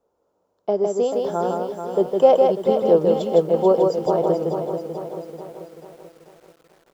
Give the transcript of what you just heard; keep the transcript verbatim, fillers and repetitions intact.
At the same time, the gap between the rich and poor is widening.